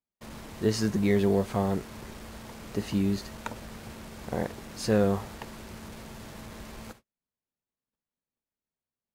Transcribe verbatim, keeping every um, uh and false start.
This is the Gears of War font diffused. Alright, so